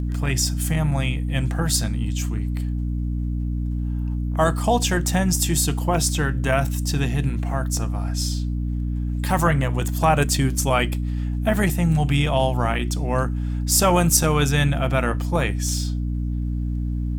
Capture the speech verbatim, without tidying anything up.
place family in person each week. Our culture tends to sequester death to the hidden parts of us, covering it with platitudes like, everything will be all right, or so-and-so is in a better place.